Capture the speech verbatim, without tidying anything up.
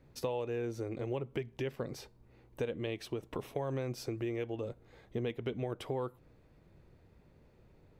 install it is, and, and what a big difference that it makes with performance and being able to, you know, make a bit more torque.